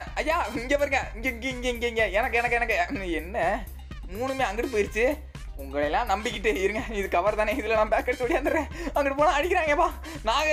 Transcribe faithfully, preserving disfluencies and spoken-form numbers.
ஐயா இங்கே பாருங்க, இங்கே இங்கே இங்கே இங்கே இங்கே எனக்கு எனக்கு எனக்கு என்ன மூணுமே அங்கிட்டு போயிடுச்சு. உங்களெல்லாம் நம்பிக்கிட்டு இருங்க, இது கவர் தானே, இதில் நான் பேக் எடுத்து ஓடியாந்துடுறேன். அங்கிட்டு போனால் அடிக்கிறாங்கப்பா. நாங்கள்